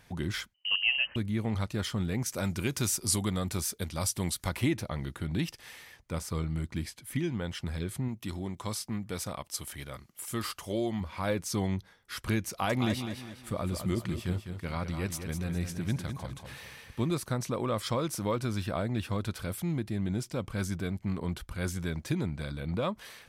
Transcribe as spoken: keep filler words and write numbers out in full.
Logisch. Die Regierung hat ja schon längst ein drittes sogenanntes Entlastungspaket angekündigt. Das soll möglichst vielen Menschen helfen, die hohen Kosten besser abzufedern. Für Strom, Heizung, Sprit, eigentlich, eigentlich für alles, für alles Mögliche, Mögliche, gerade jetzt, jetzt, wenn der nächste Winter, Winter kommt. kommt. Bundeskanzler Olaf Scholz wollte sich eigentlich heute treffen mit den Ministerpräsidenten und Präsidentinnen der Länder.